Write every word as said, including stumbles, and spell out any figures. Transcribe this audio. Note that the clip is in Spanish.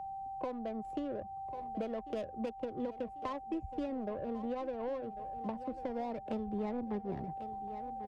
convencido de lo que de que lo que estás diciendo el día de hoy va a suceder el día de mañana.